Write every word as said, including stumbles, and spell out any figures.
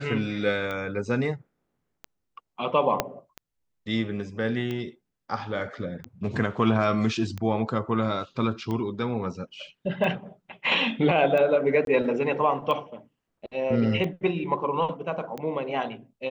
في امم اللازانيا. اه طبعا. دي بالنسبة لي أحلى أكلة، يعني ممكن أكلها مش أسبوع، ممكن أكلها ثلاث شهور قدام وما أزهقش. لا لا لا بجد، يا اللازانيا طبعا تحفه. آه، امم بتحب المكرونات بتاعتك عموما يعني؟